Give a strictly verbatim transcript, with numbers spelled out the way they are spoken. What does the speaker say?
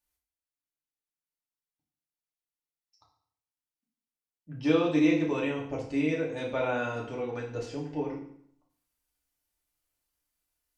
Yo diría que podríamos partir eh, para tu recomendación por